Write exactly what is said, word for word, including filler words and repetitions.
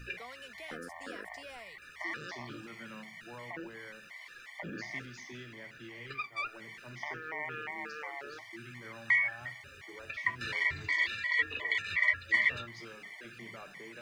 going against the F D A. We continue to live in a world where the C D C and the F D A, uh, when it comes to COVID at least, are just reading their own path, direction that is applicable in terms of thinking about data.